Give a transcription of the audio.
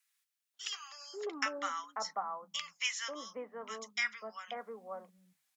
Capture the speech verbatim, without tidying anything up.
He He moved moved about about invisible, but invisible, but everyone everyone